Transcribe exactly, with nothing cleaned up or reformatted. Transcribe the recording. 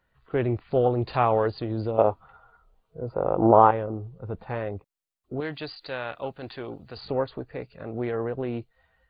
creating falling towers. You use a, as a lion as a tank. We're just uh, open to the source we pick, and we are really